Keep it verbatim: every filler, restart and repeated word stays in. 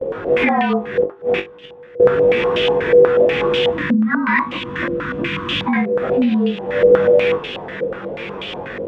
not